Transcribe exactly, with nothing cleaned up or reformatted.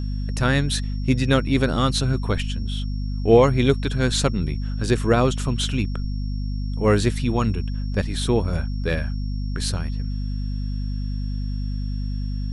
At times he did not even answer her questions, or he looked at her suddenly as if roused from sleep, or as if he wondered that he saw her there beside him.